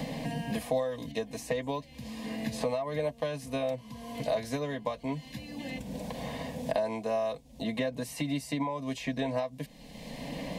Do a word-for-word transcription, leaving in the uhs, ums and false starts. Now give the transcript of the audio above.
before we get disabled. So now we're gonna press the auxiliary button, and uh, you get the C D C mode, which you didn't have before.